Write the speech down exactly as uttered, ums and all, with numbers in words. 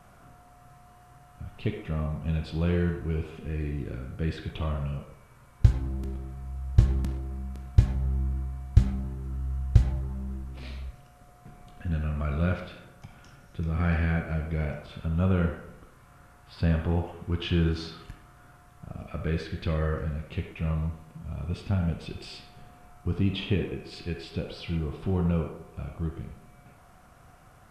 a kick drum, and it's layered with a uh, bass guitar note. And then on my left to the hi-hat, I've got another sample, which is uh, a bass guitar and a kick drum. Uh, this time it's it's with each hit, it's it steps through a four-note uh, grouping.